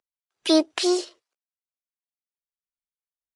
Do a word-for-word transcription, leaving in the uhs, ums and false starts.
pipi